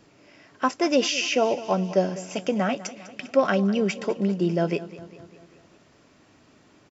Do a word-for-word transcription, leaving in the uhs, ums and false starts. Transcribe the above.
After the show on the second night, people I knew told me they loved it.